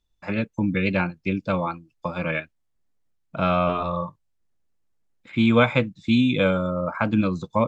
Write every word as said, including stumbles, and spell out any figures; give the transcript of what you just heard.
خلينا تكون بعيدة عن الدلتا وعن القاهرة يعني. آه في واحد في آه حد من الأصدقاء